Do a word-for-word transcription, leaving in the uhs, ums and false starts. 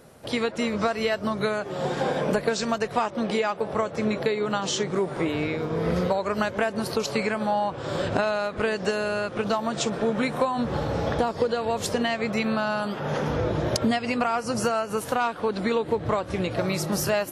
Očekivati bar jednog, da kažem, adekvatnog i jakog protivnika i u našoj grupi. Ogromna je prednost što igramo pred, pred domaćom publikom, tako da uopšte ne vidim, ne vidim razlog za, za strah od bilo kog protivnika. Mi smo svesni